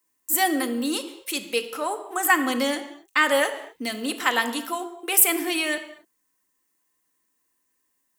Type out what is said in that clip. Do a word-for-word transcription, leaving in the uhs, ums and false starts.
जों नोंनि फिडबेकखौ मोजां मोनो आरो नोंनि फालांगिखौ बेसेन होयो।